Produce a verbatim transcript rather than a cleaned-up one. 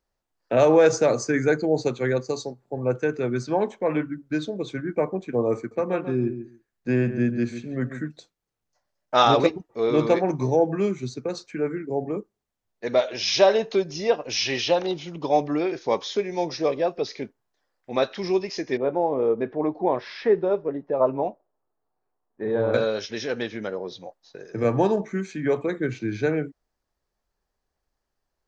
Ah ouais, ça, c'est exactement ça. Tu regardes ça sans te prendre la tête. Mais c'est marrant que tu parles de Luc Besson parce que lui, par contre, il en a fait pas mal des, des, des, des films cultes. Ah oui, Notamment, oui, oui, oui. notamment Le Grand Bleu. Je sais pas si tu l'as vu, Le Grand Bleu. Eh ben, j'allais te dire, j'ai jamais vu le Grand Bleu. Il faut absolument que je le regarde parce que on m'a toujours dit que c'était vraiment, euh, mais pour le coup, un chef-d'œuvre littéralement. Et Ouais. euh, je l'ai jamais vu malheureusement. Et ben C'est- moi non plus, figure-toi que je l'ai jamais vu.